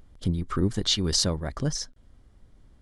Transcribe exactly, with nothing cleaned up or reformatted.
Can you prove that she was so reckless?